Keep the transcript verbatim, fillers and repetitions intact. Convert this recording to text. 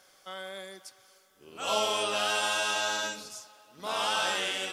Lowlands, my